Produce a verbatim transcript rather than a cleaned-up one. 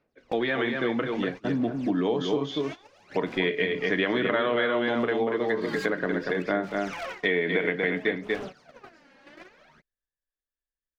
Obviamente, Obviamente hombres que ya están musculosos, porque eh, sería muy raro ver a un hombre gordo que se quite la camiseta eh, de repente.